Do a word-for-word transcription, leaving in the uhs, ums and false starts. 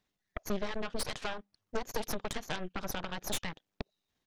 Sie werden doch nicht etwa: Setzt euch zum Protest an, doch es war bereits zu spät.